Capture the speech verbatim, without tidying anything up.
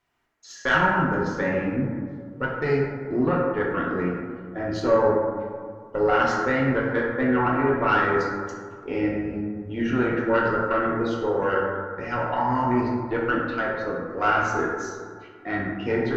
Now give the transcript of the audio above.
sound the same, but they look differently. And so the last thing, the fifth thing I want you to buy is in usually towards the front of the store, they have all these different types of glasses, and kids are